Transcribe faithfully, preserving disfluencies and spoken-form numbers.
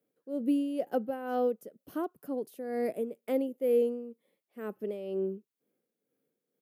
will be about pop culture and anything happening